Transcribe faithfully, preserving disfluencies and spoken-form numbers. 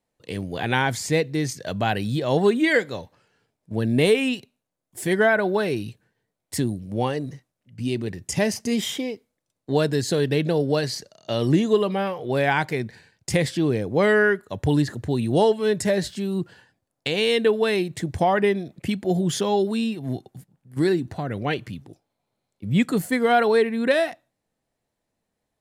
And, and I've said this about a year, over a year ago, when they figure out a way to, one, be able to test this shit, whether so they know what's a legal amount where I could test you at work, or police could pull you over and test you, and a way to pardon people who sold weed, really pardon white people. If you could figure out a way to do that,